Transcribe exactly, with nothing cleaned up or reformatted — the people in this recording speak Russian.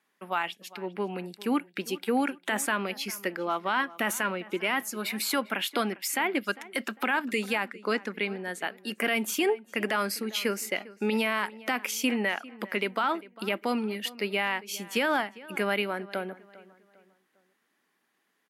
важно, чтобы был маникюр, педикюр, та самая чистая голова, та самая эпиляция. В общем, все, про что написали, вот это правда я какое-то время назад. И карантин, когда он случился, меня так сильно поколебал. Я помню, что я сидела и говорила Антону: